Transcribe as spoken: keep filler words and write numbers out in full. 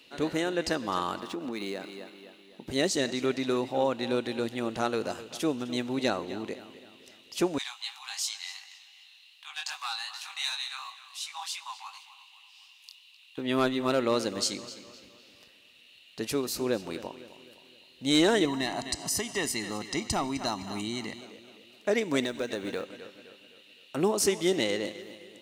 Two Pian Letema, the two Mudia. Pian Dilo Dilo, Ho, Dilo Dilo, Nyon Taluda, two Mimuja wood. Two will Yamula see it. Don't let a man, Julia, she won't see my body. To me, my mother laws and machine. The two Sulam Weeble. Nia, you know, say this is or data with them weed. I didn't win a better video. A lot say bien.